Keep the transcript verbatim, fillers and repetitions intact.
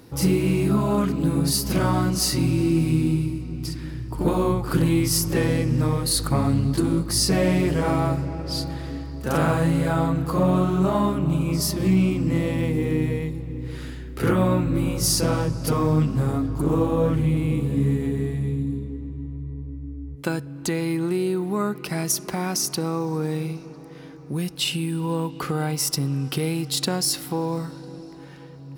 Ti ornus transit, quo Christe nos conduxeras, taiam colonis vine, promissa dona gloriae. The daily work has passed away, which you, O Christ, engaged us for.